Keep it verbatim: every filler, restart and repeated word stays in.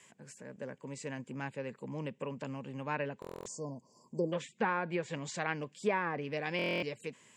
della Commissione Antimafia del Comune, pronta a non rinnovare la concessione dello stadio se non saranno chiari veramente gli effetti